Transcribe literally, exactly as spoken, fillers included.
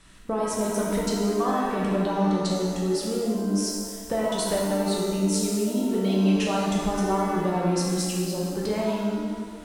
Bridesmaids on critical market went out and turned to his rooms, there to spend most of the ensuing evening in trying to puzzle out the various mysteries of the day.